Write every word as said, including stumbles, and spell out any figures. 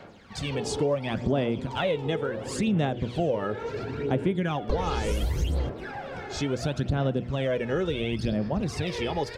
team and scoring at Blake. I had never seen that before. I figured out why she was such a talented player at an early age, and I want to say she almost